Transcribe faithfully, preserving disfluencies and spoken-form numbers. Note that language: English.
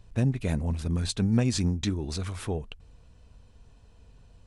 Then began one of the most amazing duels ever fought.